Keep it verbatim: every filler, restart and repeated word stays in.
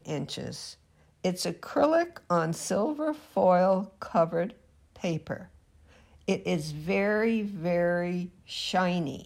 inches. It's acrylic on silver foil covered paper. It is very, very shiny.